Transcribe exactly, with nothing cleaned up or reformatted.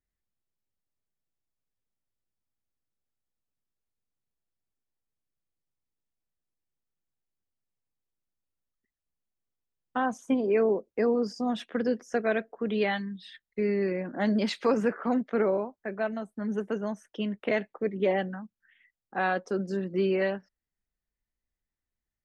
Ah, sim, eu, eu uso uns produtos agora coreanos que a minha esposa comprou. Agora nós estamos a fazer um skincare coreano, ah, todos os dias.